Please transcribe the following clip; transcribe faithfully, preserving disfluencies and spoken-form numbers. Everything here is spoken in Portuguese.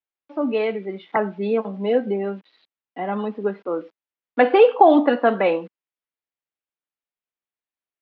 açougueiros, eles faziam, meu Deus, era muito gostoso. Mas você encontra também.